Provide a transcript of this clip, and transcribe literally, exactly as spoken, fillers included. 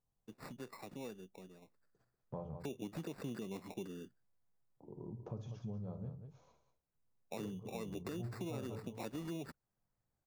집에 가져와야 될 거 아니야. 맞아. 또 어디다 숨겨놔 그거를? 그 바지 주머니 안에? 아니, 아니 뭐 뱅크가 아니고 바지 주머니